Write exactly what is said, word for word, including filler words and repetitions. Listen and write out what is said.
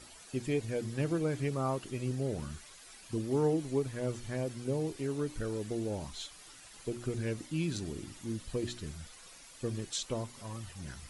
If it had never let him out any more, the world would have had no irreparable loss, but could have easily replaced him from its stalk on hand.